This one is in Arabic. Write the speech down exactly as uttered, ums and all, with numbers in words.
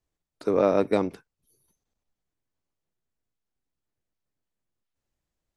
تبقى جامدة.